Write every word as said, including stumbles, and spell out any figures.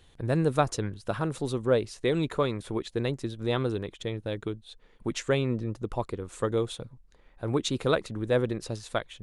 And then the vatams, the handfuls of reis, the only coins for which the natives of the Amazon exchanged their goods, which rained into the pocket of Fragoso, and which he collected with evident satisfaction.